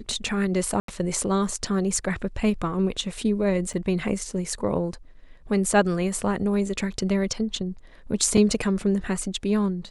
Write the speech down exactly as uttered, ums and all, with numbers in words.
to try and decipher this last tiny scrap of paper on which a few words had been hastily scrawled, when suddenly a slight noise attracted their attention, which seemed to come from the passage beyond.